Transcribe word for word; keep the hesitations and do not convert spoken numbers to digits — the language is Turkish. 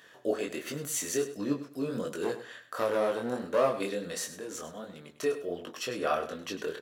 O hedefin size uyup uymadığı kararının da verilmesinde zaman limiti oldukça yardımcıdır.